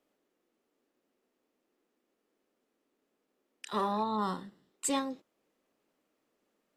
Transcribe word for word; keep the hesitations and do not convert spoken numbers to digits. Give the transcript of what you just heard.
哦，这样